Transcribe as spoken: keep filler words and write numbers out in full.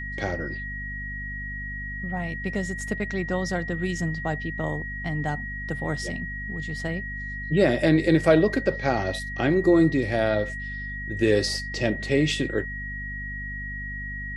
pattern. Right, because it's typically those are the reasons why people end up divorcing, yeah. Would you say? Yeah, and, and if I look at the past, I'm going to have this temptation or